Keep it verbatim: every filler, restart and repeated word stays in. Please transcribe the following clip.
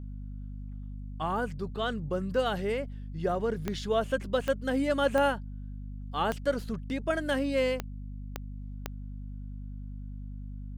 आज दुकान बंद आहे यावर विश्वासच बसत नाहीये माझा! आज तर सुट्टी पण नाहीये.